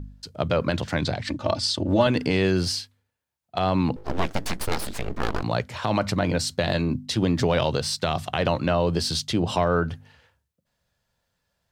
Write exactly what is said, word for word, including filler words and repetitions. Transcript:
about mental transaction costs. One is um, like the text messaging problem. Like, how much am I going to spend to enjoy all this stuff? I don't know. This is too hard.